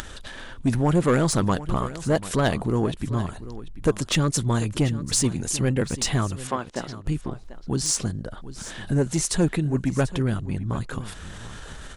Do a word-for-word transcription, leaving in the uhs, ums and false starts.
with whatever else I might plant, for that flag would always be mine, that the chance of my again receiving the surrender of a town of five thousand people was slender, and that this token would be wrapped around me in my coffin.